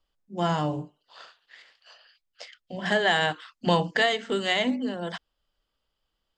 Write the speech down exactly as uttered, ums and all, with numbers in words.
Wow! Quá là một cái phương án, ờ